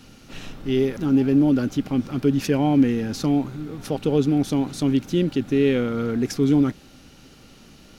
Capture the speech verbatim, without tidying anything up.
Et un événement d'un type un peu différent, mais sans, fort heureusement sans, sans victime, qui était euh, l'explosion d'un